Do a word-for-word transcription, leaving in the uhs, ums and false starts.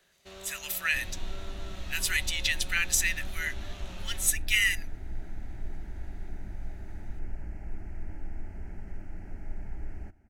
Tell a friend. That's right, D-Gen's proud to say that we're, once again,